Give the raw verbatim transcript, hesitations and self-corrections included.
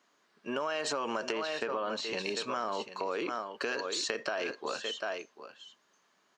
No és el mateix fer valencianisme a Alcoi que Setaigües.